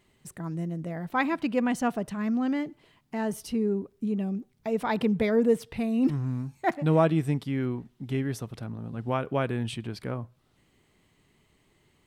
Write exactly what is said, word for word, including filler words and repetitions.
It's gone then and there. If I have to give myself a time limit as to, you know, if I can bear this pain. Mm-hmm. No, why do you think you gave yourself a time limit? Like, why why didn't you just go?